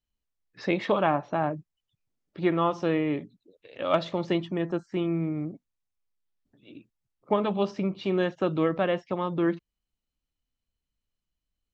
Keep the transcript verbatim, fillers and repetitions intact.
sem chorar, sabe. Porque, nossa, eh, eu acho que é um sentimento, assim, e quando eu vou sentindo essa dor, parece que é uma dor